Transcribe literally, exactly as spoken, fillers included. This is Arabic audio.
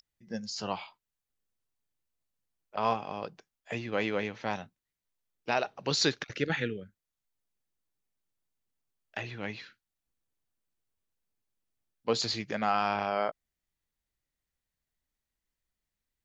جدا الصراحه. اه اه د- ايوه ايوه ايوه فعلا. لا لا بص التركيبه حلوه. ايوه ايوه. بص يا سيدي انا.